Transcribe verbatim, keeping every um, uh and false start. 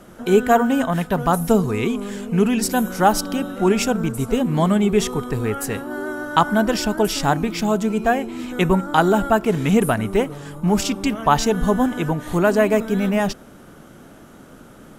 এই কারণেই অনেকটা বাধ্য হয়েই নুরুল ইসলাম ট্রাস্টকে পরিসর বৃদ্ধিতে মনোনিবেশ করতে হয়েছে। আপনাদের সকল সার্বিক সহযোগিতায় এবং আল্লাহ পাকের মেহেরবানিতে মসজিদটির পাশের ভবন এবং খোলা জায়গায় কিনে নেওয়া